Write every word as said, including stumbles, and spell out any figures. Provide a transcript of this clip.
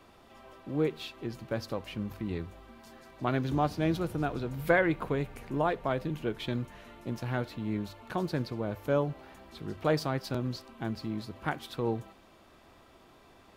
which is the best option for you. My name is Martin Ainsworth, and that was a very quick, light bite introduction into how to use content aware fill to replace items and to use the patch tool